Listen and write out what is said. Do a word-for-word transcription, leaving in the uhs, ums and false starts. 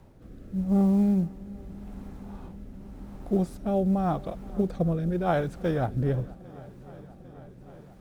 อืมกูเศร้ามากอะกูทำอะไรไม่ได้เลยสักอย่างเดียว